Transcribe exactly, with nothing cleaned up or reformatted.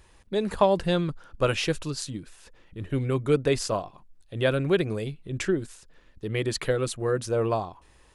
Men called him but a shiftless youth, in whom no good they saw, and yet unwittingly, in truth, they made his careless words their law.